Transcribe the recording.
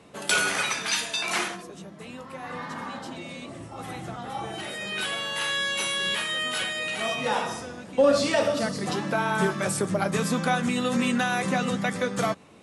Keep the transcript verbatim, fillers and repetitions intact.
Bom dia, te acreditar. Eu peço pra Deus o caminho iluminar, que a luta que eu trabalho.